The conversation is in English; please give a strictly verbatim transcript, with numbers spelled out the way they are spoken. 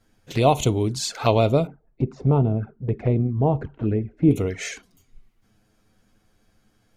Shortly afterwards, however, its manner became markedly feverish.